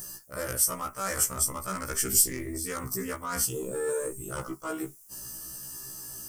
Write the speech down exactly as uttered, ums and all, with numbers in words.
ε, σταματάει, ας πούμε, να σταματάνε μεταξύ τους τη, τη διαμάχη, ε, οι άλλοι πάλι